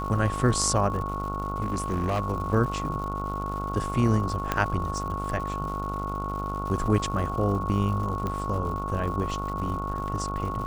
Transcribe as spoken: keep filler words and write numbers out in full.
When I first sought it, it was the love of virtue, the feelings of happiness and affection, with which my whole being overflowed, that I wished to be participated.